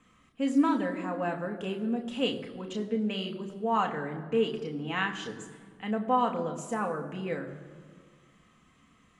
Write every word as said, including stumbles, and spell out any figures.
His mother, however, gave him a cake which had been made with water and baked in the ashes, and a bottle of sour beer.